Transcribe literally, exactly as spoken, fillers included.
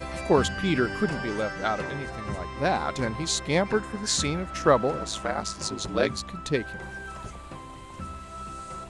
Of course, Peter couldn't be left out of anything like that, and he scampered for the scene of trouble as fast as his legs could take him.